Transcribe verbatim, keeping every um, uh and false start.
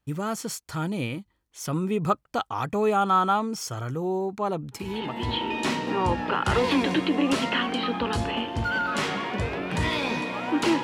निवासस्थाने संविभक्त-आटोयानानां सरलोपलब्धिः मह्यम्। No, caro, sento tutti i brividi caldi sotto la pelle.